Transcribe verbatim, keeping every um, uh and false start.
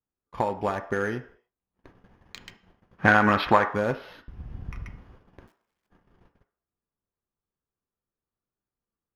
called BlackBerry. And I'm going to select this.